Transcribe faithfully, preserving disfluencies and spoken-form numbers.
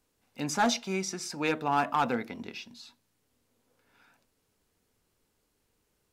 In such cases, we apply other conditions.